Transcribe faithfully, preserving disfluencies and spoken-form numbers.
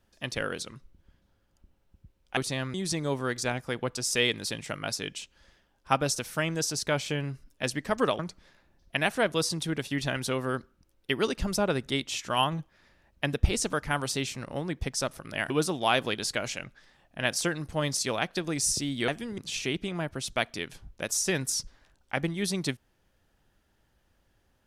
and terrorism. I am musing over exactly what to say in this intro message, how best to frame this discussion, as we covered a lot, and after I've listened to it a few times over, it really comes out of the gate strong, and the pace of our conversation only picks up from there. It was a lively discussion, and at certain points you'll actively see you. I've been shaping my perspective that since I've been using to